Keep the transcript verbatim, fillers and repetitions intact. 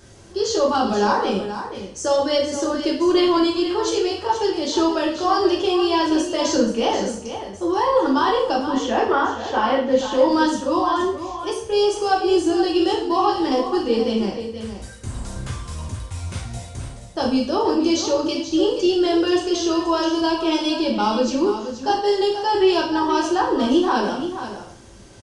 की शोभा बढ़ाने। सौवें एपिसोड के पूरे होने की खुशी में कपिल के शो पर कौन दिखेंगे as a special guest? Well, हमारे कपिल शर्मा शायद the show must go on इस फ्रेज को अपनी जिंदगी में बहुत महत्व देते हैं। तभी तो उनके शो के तीन टीम मेंबर्स के शो को अलविदा कहने के बावजूद कपिल ने कभी अपना हौसला नहीं हारा।